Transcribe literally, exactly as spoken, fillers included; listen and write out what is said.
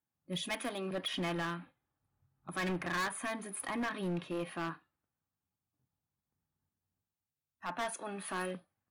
Der Schmetterling wird schneller. Auf einem Grashalm sitzt ein Marienkäfer. Papas Unfall.